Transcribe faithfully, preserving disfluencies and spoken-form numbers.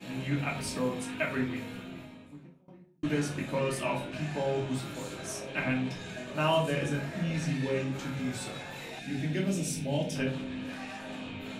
new episodes every week. We can only do this because of people who support us, and now there is an easy way to do so. You can give us a small tip